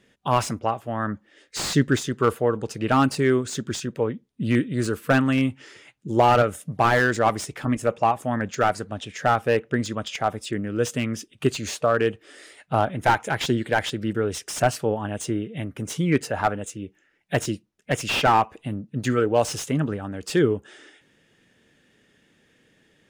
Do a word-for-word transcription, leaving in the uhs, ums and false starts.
awesome platform, super, super affordable to get onto, super, super user-friendly. A lot of buyers are obviously coming to the platform. It drives a bunch of traffic, brings you a bunch of traffic to your new listings. It gets you started. Uh, in fact, actually, you could actually be really successful on Etsy and continue to have an Etsy Etsy Etsy shop and, and do really well sustainably on there too.